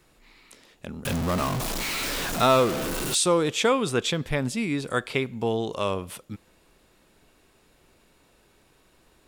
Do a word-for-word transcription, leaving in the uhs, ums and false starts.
and, and run off. Uh, so it shows that chimpanzees are capable of